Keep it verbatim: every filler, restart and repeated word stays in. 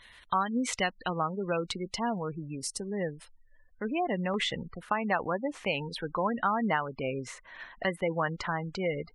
On he stepped along the road to the town where he used to live, for he had a notion to find out whether things were going on nowadays as they one time did.